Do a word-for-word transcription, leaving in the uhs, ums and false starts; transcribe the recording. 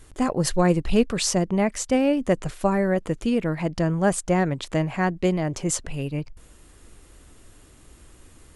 That was why the paper said next day that the fire at the theater had done less damage than had been anticipated.